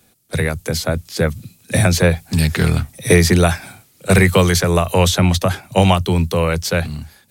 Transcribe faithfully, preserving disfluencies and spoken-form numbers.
periaatteessa, että se, eihän se, ja kyllä. ei sillä rikollisella ole semmoista omatuntoa, että se mm.